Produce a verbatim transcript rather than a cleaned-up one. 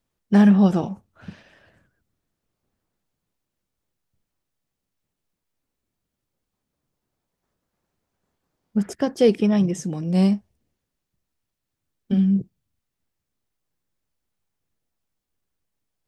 なるほど。ぶつかっちゃいけないんですもんね。うん。